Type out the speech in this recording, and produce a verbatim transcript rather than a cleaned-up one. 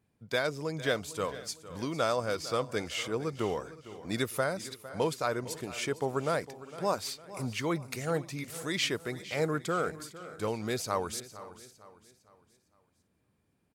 Dazzling Gemstones. Blue Nile has something she'll adore. Need it fast? Most items can ship overnight. Plus, enjoy guaranteed free shipping and returns. Don't miss our...